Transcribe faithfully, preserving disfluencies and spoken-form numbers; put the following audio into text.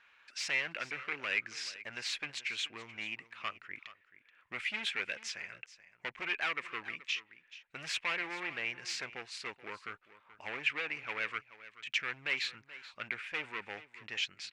Sand under her legs, and the spinstress will need concrete. Refuse her that sand, or put it out of her reach, then the spider will remain a simple silk worker, always ready, however, to turn mason under favorable conditions.